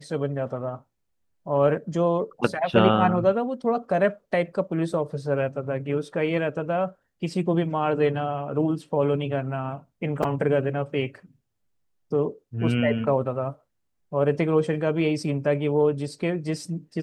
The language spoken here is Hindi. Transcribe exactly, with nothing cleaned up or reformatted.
से बन जाता था। और जो सैफ अच्छा। अली खान होता था वो थोड़ा करप्ट टाइप का पुलिस ऑफिसर रहता था, कि उसका ये रहता था किसी को भी मार देना, रूल्स फॉलो नहीं करना, इनकाउंटर कर देना फेक। तो उस टाइप का हम्म। होता था। और ऋतिक रोशन का भी यही सीन था कि वो जिसके जिस जिस